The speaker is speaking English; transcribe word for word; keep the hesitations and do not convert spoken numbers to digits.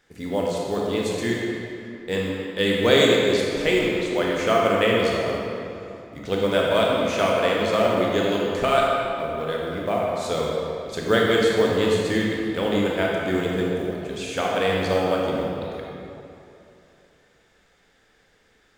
If you want to support the Institute in a way that is painless while you're shopping at Amazon, you click on that button, you shop at Amazon, we get a little cut of whatever you buy. So it's a great way to support the Institute. You don't even have to do anything for it. Just shop at Amazon like you normally do.